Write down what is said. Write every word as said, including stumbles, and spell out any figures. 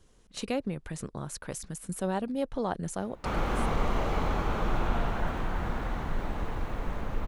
She gave me a present last Christmas, and so out of mere politeness I ought to...